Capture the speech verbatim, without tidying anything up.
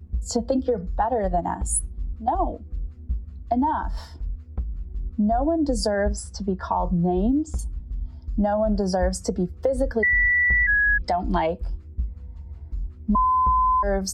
to think you're better than us. No, enough. No one deserves to be called names. No one deserves to be physically don't like. No one deserves